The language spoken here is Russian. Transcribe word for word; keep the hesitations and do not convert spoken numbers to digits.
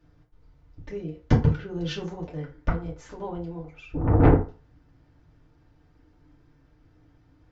Ты, тупорылое животное, понять слова не можешь.